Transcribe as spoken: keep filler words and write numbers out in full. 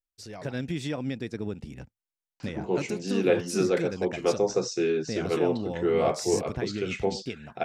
可能必須要面對這個問題了。Quand tu dis la liseuse à quatre ans du matin, ça c'est vraiment un truc Apple, Apple je pense,